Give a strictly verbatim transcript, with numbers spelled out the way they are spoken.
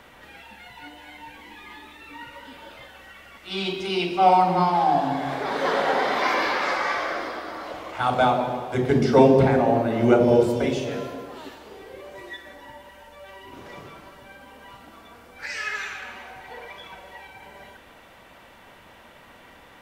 E T phone home. How about the control panel on a U F O spaceship?